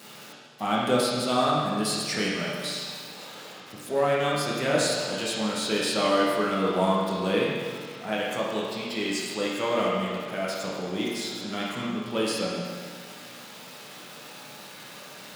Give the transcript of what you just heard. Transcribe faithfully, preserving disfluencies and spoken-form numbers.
I'm Dustin Zahn, and this is Trainwrecks. Before I announce the guest, I just want to say sorry for another long delay. I had a couple of D Js flake out on me in the past couple of weeks, and I couldn't replace them.